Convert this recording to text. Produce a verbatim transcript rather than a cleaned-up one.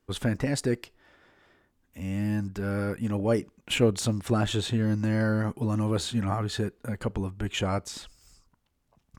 was fantastic. And, uh, you know, White showed some flashes here and there. Ulanovas, you know, obviously hit a couple of big shots.